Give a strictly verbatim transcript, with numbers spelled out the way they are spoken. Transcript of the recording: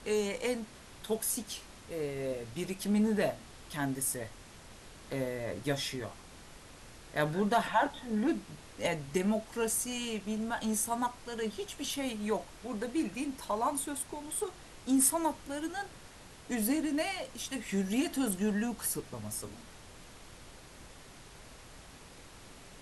e, en toksik e, birikimini de kendisi e, yaşıyor. Ya burada her türlü e, demokrasi, bilmem insan hakları hiçbir şey yok. Burada bildiğin talan söz konusu, insan haklarının üzerine işte hürriyet özgürlüğü kısıtlaması bu.